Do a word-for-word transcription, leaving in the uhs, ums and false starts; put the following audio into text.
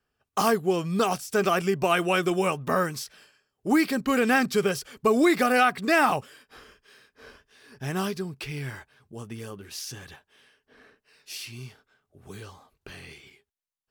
I will not stand idly by while the world burns. We can put an end to this, but we gotta act now! And I don't care what the elders said. She will pay.